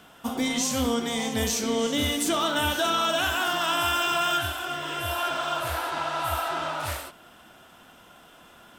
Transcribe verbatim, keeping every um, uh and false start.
بیشونی نشونی تو ندارم